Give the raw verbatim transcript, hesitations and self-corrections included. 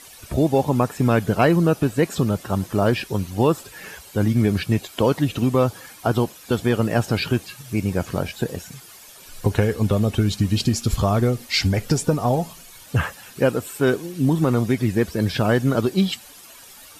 pro Woche maximal dreihundert bis sechshundert Gramm Fleisch und Wurst. Da liegen wir im Schnitt deutlich drüber. Also das wäre ein erster Schritt, weniger Fleisch zu essen. Okay, und dann natürlich die wichtigste Frage, schmeckt es denn auch? Ja, das äh, muss man dann wirklich selbst entscheiden. Also ich